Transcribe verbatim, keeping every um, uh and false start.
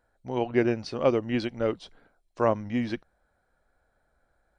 We'll get in some other music notes from music